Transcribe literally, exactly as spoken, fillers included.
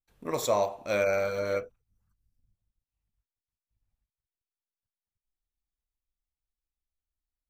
Non lo so, eh,